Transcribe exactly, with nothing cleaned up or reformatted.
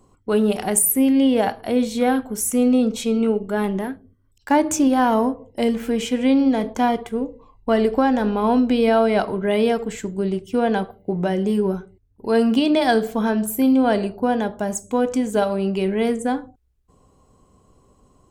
wenye asili ya Asia Kusini nchini Uganda. Kati yao elfu ishirini na tatu walikuwa na maombi yao ya uraia kushughulikiwa na kukubaliwa. Wengine elfu hamsini walikuwa na pasipoti za Uingereza.